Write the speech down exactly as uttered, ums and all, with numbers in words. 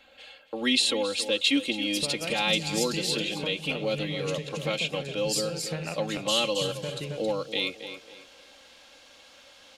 resource that you can use to guide your decision making, whether you're a professional builder, a remodeler, or a